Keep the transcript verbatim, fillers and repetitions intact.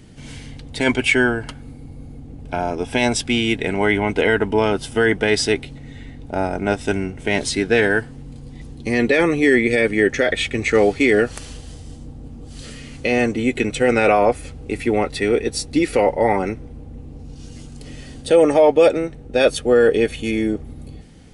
temperature, uh, the fan speed, and where you want the air to blow. It's very basic, uh, nothing fancy there. And down here you have your traction control here, and you can turn that off if you want to. It's default on. Tow and haul button, that's where if you